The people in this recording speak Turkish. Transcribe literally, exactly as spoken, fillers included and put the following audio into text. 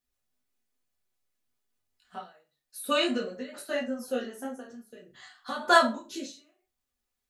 Hayır. Soyadını, direkt soyadını söylesen zaten söylenir. Hatta bu kişi